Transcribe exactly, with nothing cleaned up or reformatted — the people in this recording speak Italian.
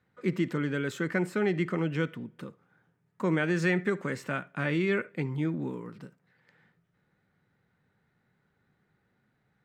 I titoli delle sue canzoni dicono già tutto, come ad esempio questa I Hear a New World.